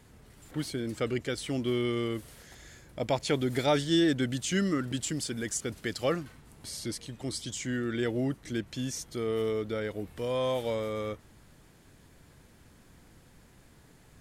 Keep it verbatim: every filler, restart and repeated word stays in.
Du coup, c'est une fabrication de, à partir de gravier et de bitume. Le bitume, c'est de l'extrait de pétrole. C'est ce qui constitue les routes, les pistes euh, d'aéroports. Euh...